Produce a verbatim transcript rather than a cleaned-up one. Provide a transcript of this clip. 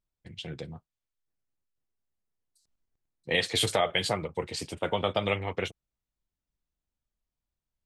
No sé el tema. Es que eso estaba pensando, porque si te está contratando la misma persona,